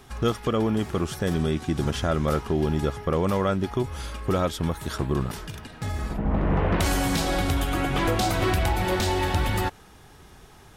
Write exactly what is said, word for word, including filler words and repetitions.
د خبرونې پر وروستۍ نیمه کې د مشال مرکه ونی د خبرونه وړاندې کوو په هر څه مخکې خبرونه.